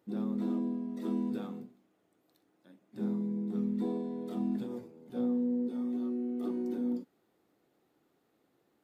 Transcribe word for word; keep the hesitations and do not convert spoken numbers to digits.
down, up, up, down, like down, up, up, down, down, down, up, up, down.